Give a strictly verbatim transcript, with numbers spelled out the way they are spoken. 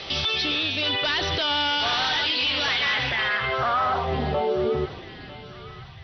Chiefing Pastor.